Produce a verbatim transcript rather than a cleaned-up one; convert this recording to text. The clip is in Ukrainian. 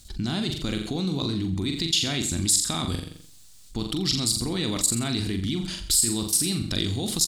Навіть переконували любити чай замість кави. Потужна зброя в арсеналі грибів – псилоцин та його